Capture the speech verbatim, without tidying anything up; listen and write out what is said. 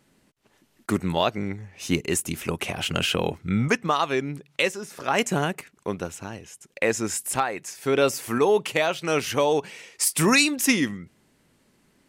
Guten Morgen, hier ist die Flo Kerschner Show mit Marvin. Es ist Freitag und das heißt, es ist Zeit für das Flo Kerschner Show Stream Team.